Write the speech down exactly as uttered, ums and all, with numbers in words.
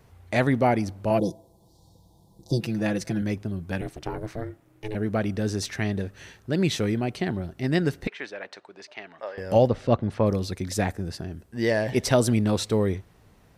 everybody's bought it thinking that it's going to make them a better photographer. And everybody does this trend of, let me show you my camera. And then the pictures that I took with this camera, oh, yeah. all the fucking photos look exactly the same. Yeah. It tells me no story.